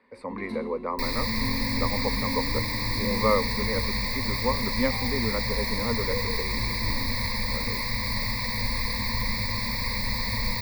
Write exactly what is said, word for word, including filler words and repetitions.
L'Assemblée et la loi Darmanin, ça renforce encore ça, où on va vous donner la possibilité de voir le bien fondé de l'intérêt général de l'associatif.